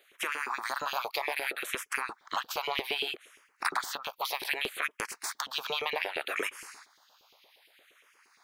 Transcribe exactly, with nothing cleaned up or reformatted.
věrného kamaráda, sestru, moc se mluví a do sebe uzavřený fakt s podivnými náhledami.